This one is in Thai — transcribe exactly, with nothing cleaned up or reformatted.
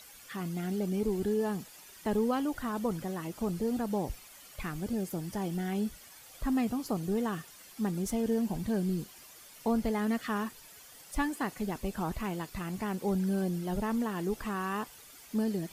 ขานนั้นเลยไม่รู้เรื่องแต่รู้ว่าลูกค้าบ่นกันหลายคนเรื่องระบบถามว่าเธอสนใจไหมทำไมต้องสนด้วยล่ะมันไม่ใช่เรื่องของเธอนี่โอนไปแล้วนะคะช่างศักดิ์ขยับไปขอถ่ายหลักฐานการโอนเงินแล้วร่ำลาลูกค้าเมื่อเหลือ